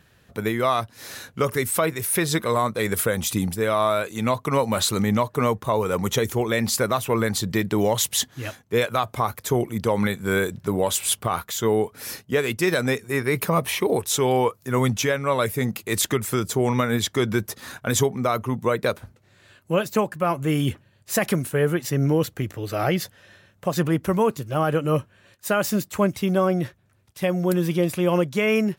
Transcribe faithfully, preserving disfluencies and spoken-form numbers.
But they are, look, they fight, they're physical, aren't they, the French teams? They are, you're not going to out-muscle them, you're not going to out-power them, which I thought Leinster, that's what Leinster did to Wasps. Yep. They, that pack totally dominated the, the Wasps pack. So, yeah, they did, and they, they, they come up short. So, you know, in general, I think it's good for the tournament, it's good that, and it's opened that group right up. Well, let's talk about the second favourites in most people's eyes, possibly promoted now, I don't know. Saracens twenty-nine ten winners against Lyon again.